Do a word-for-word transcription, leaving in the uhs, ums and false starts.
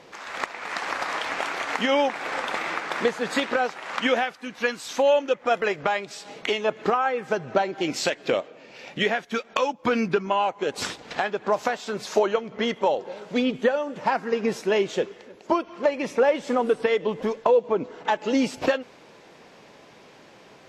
You, Mister Tsipras, you have to transform the public banks in a private banking sector. You have to open the markets and the professions for young people. We don't have legislation. Put legislation on the table to open at least ten